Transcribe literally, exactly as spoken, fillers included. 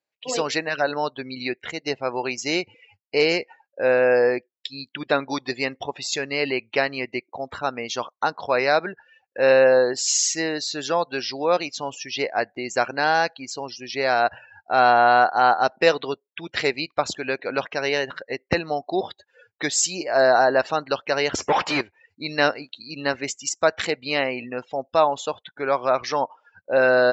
qui oui. sont généralement de milieux très défavorisés et euh, qui tout d'un coup deviennent professionnels et gagnent des contrats, mais genre incroyables. Euh, ce, ce genre de joueurs, ils sont sujets à des arnaques, ils sont sujets à, à, à, à perdre tout très vite parce que le, leur carrière est tellement courte que si à, à la fin de leur carrière sportive, ils, n'a, ils n'investissent pas très bien, ils ne font pas en sorte que leur argent euh,